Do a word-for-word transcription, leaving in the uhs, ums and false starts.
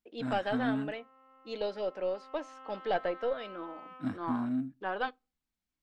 y pasas Ajá, hambre y los otros pues con plata y todo y no, ajá. no, la verdad